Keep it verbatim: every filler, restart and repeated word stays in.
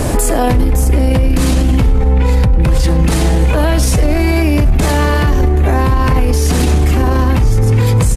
eternity, but you'll never see that price it costs.